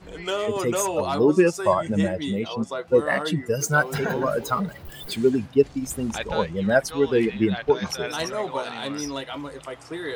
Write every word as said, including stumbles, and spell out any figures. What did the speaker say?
No, it takes no, a little bit of thought and imagination, like, but it actually does not take a lot of time to really get these things going, and that's where the, the importance is. I know, but I mean, like, I'm if I clear it.